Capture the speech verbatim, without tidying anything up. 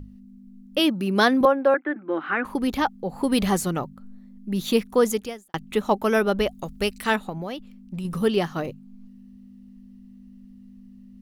এই বিমানবন্দৰটোত বহাৰ সুবিধা অসুবিধাজনক, বিশেষকৈ যেতিয়া যাত্ৰীসকলৰ বাবে অপেক্ষাৰ সময় দীঘলীয়া হয়।